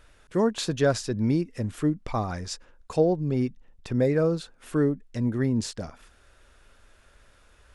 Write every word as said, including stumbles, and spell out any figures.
George suggested meat and fruit pies, cold meat, tomatoes, fruit, and green stuff.